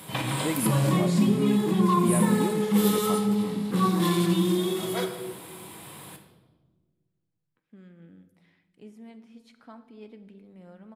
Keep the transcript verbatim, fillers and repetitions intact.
Nereye gidiyorsun? Bir yer biliyor musun? Hmm. İzmir'de hiç kamp yeri bilmiyorum